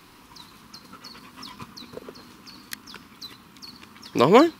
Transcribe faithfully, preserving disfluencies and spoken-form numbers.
Nochmal?